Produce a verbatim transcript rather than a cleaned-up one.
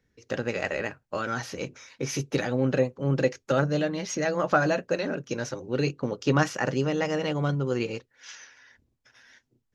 Rector de carrera, o no sé, existirá como un, re- un rector de la universidad como para hablar con él, porque no se me ocurre como qué más arriba en la cadena de comando podría ir.